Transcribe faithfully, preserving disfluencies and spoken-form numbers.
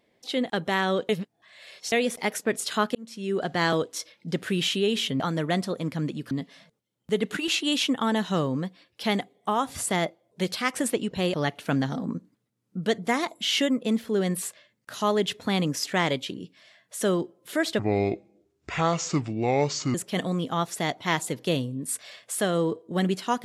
About if various experts talking to you about depreciation on the rental income that you can, the depreciation on a home can offset the taxes that you pay collect from the home, but that shouldn't influence college planning strategy. So first of all, passive losses can only offset passive gains. So when we talk